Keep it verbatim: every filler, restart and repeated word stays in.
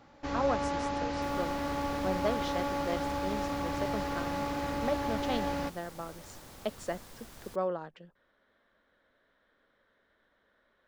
Our sisters, though, when they shed their skins the second time, make no change in their bodies, except to grow larger.